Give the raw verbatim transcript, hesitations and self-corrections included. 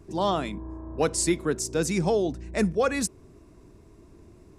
line. What secrets does he hold, and what is